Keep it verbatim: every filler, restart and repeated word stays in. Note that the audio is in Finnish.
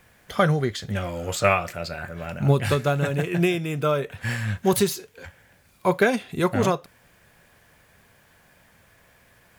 Hain huvikseni. Joo, saathan sä hyvänä. Mutta tota, no, niin, niin, niin toi. Mut siis, okei, okay, joku no. saat...